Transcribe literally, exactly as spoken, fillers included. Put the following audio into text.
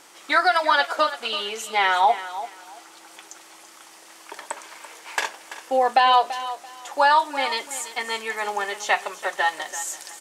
You're going to want to cook these now for about twelve minutes, and then you're going to want to check them for doneness.